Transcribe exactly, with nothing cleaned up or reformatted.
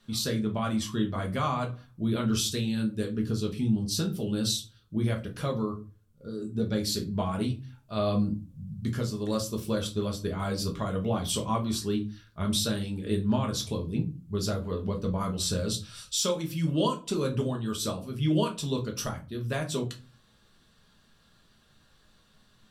you say the body's created by God, we understand that because of human sinfulness, we have to cover uh, the basic body um, because of the lust of the flesh, the lust of the eyes, the pride of life. So obviously, I'm saying in modest clothing, was that what the Bible says? So if you want to adorn yourself, if you want to look attractive, that's okay.